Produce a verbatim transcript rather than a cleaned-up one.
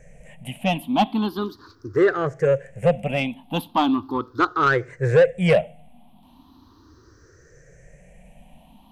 Defense mechanisms, thereafter the brain, the spinal cord, the eye, the ear.